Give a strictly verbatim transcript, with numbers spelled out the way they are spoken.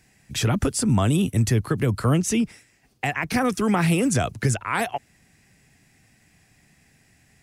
should I put some money into cryptocurrency? And I kind of threw my hands up because I